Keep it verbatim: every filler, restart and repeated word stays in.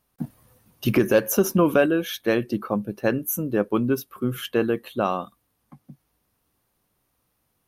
Die Gesetzesnovelle stellt die Kompetenzen der Bundesprüfstelle klar.